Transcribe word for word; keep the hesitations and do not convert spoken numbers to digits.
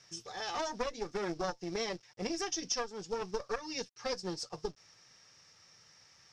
He's already a very wealthy man, and he's actually chosen as one of the earliest presidents of the